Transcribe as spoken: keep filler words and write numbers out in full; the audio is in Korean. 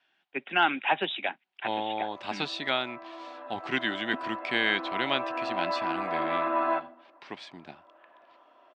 베트남 다섯 시간. 다섯 시간. 어, 다섯 시간. 어, 그래도 요즘에 그렇게 저렴한 티켓이 많지 않은데 부럽습니다.